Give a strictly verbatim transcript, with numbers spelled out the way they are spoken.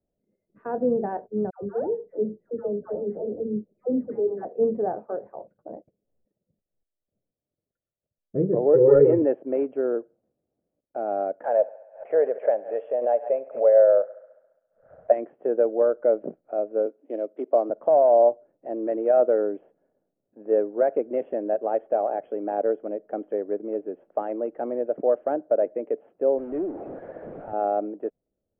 having that number is super important and, and integrating that into that heart health clinic. I think well, we're, we're in this major uh, kind of period of transition, I think, where thanks to the work of, of the you know people on the call and many others, the recognition that lifestyle actually matters when it comes to arrhythmias is finally coming to the forefront, but I think it's still new. Um, just